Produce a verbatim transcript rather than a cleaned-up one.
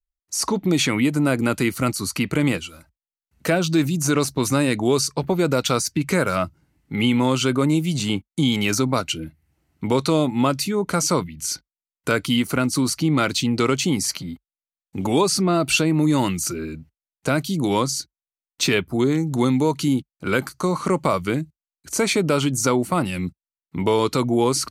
Skupmy się jednak na tej francuskiej premierze. Każdy widz rozpoznaje głos opowiadacza speakera, mimo że go nie widzi i nie zobaczy. Bo to Mathieu Kassovitz, taki francuski Marcin Dorociński. Głos ma przejmujący. Taki głos, ciepły, głęboki, lekko chropawy, chce się darzyć zaufaniem, bo to głos,